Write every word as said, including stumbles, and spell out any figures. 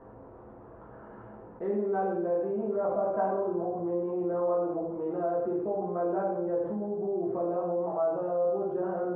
إن الذين فتنوا المؤمنين والمؤمنات ثم لم يتوبوا فلهم عذاب جهنم